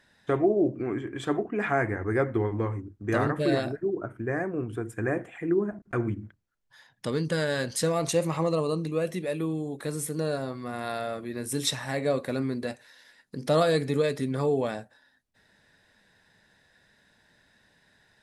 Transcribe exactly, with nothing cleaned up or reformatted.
شابوه شابوه كل حاجة بجد والله، طب انت بيعرفوا يعملوا أفلام ومسلسلات حلوة قوي. طب انت انت شايف انت شايف محمد رمضان دلوقتي بقاله كذا سنة ما بينزلش حاجة وكلام من ده. انت رأيك دلوقتي ان هو